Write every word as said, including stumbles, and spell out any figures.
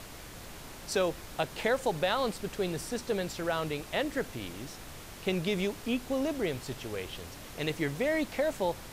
So a careful balance between the system and surrounding entropies can give you equilibrium situations. And if you're very careful,